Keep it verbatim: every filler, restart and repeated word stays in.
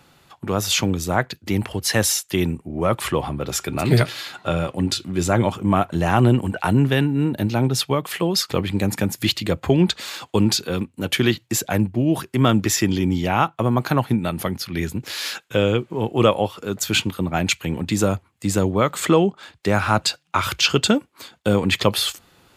Und du hast es schon gesagt, den Prozess, den Workflow haben wir das genannt. Ja. Und wir sagen auch immer lernen und anwenden entlang des Workflows. Glaube ich, ein ganz, ganz wichtiger Punkt. Und äh, natürlich ist ein Buch immer ein bisschen linear, aber man kann auch hinten anfangen zu lesen äh, oder auch äh, zwischendrin reinspringen. Und dieser, dieser Workflow, der hat acht Schritte. Äh, und ich glaube, es